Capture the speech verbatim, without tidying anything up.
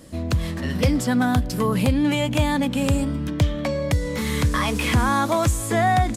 Wintermarkt, wohin wir gerne gehen. Ein Karussell